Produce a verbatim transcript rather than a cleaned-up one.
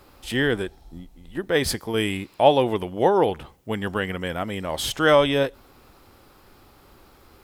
year that you're basically all over the world when you're bringing them in. I mean, Australia,